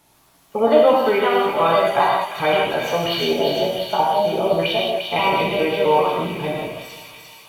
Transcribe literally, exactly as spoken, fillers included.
Political freedom was that type of functioning as if stopped the ownership and individual independence.